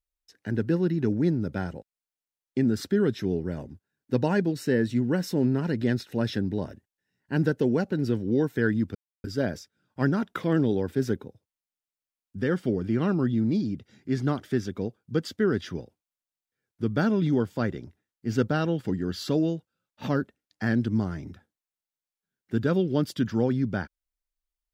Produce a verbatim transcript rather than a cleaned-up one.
and ability to win the battle. In the spiritual realm, the Bible says you wrestle not against flesh and blood, and that the weapons of warfare you possess are not carnal or physical. Therefore, the armor you need is not physical, but spiritual. The battle you are fighting is a battle for your soul, heart, and mind. The devil wants to draw you back,